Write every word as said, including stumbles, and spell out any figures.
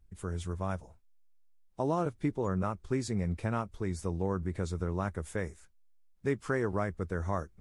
for his revival. A lot of people are not pleasing and cannot please the Lord because of their lack of faith. They pray aright but their heart,